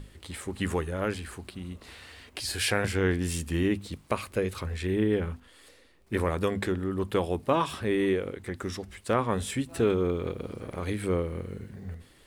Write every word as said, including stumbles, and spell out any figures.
qu'il faut qu'ils voyagent, il faut qu'ils, qu'ils se changent les idées, qu'ils partent à l'étranger. Et voilà, donc l'auteur repart et quelques jours plus tard, ensuite, euh, arrive euh,